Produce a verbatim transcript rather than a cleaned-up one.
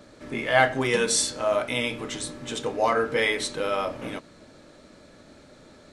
The aqueous uh, ink, which is just a water-based, uh, you know,